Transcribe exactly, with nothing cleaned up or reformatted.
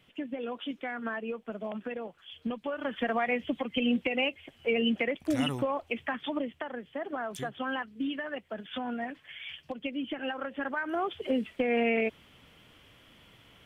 que es de lógica, Mario, perdón, pero no puedes reservar esto porque el interés, el interés público claro. está sobre esta reserva, o sí. sea, son la vida de personas, porque dicen, la reservamos, este...